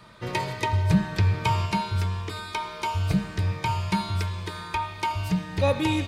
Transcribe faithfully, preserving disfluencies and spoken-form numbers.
कभी